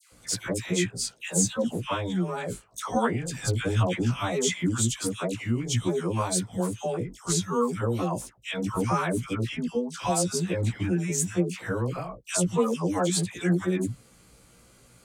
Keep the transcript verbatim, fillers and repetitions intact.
Expectations and simplifying your life. Target has been helping high achievers just like you enjoy their lives more fully, preserve their wealth, and provide for the people, causes, and communities they care about. As one of the largest integrated